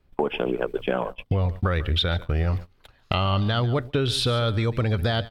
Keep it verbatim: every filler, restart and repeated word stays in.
Fortunately, we have the challenge. Well, right, exactly, yeah. Um, now, what does uh, the opening of that